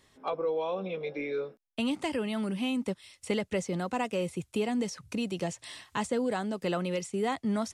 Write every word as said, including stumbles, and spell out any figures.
aprobado ni emitido. En esta reunión urgente se les presionó para que desistieran de sus críticas, asegurando que la universidad no se